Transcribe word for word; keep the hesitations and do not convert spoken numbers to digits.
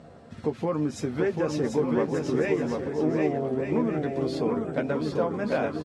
Conforme se vê, já chegou numa cultura, o número de professores cada vez está aumentando.